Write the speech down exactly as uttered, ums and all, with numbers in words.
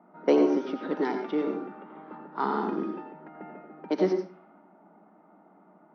things that you could not do. Um, it just